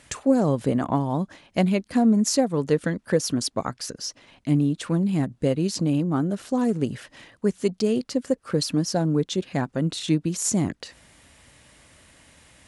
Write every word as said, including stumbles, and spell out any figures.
twelve in all, and had come in several different Christmas boxes, and each one had Betty's name on the flyleaf, with the date of the Christmas on which it happened to be sent.